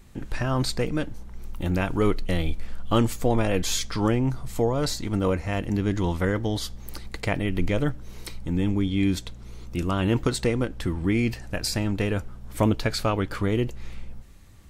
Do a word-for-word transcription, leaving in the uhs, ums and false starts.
pound statement, and that wrote a unformatted string for us, even though it had individual variables concatenated together. And then we used the line input statement to read that same data from the text file we created.